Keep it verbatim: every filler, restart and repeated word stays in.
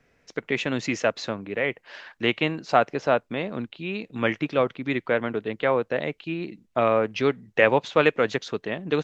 Expectation उसी हिसाब से होंगी, राइट। लेकिन साथ के साथ में उनकी मल्टी क्लाउड की भी रिक्वायरमेंट होते हैं। क्या होता है कि जो डेवऑप्स वाले प्रोजेक्ट्स होते हैं, देखो